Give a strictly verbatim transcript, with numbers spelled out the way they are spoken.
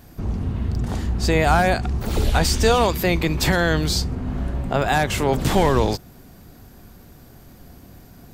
See, I I still don't think in terms of actual portals.